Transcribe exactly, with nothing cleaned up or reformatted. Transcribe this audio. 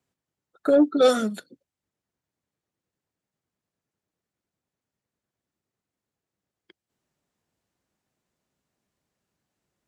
Concordo.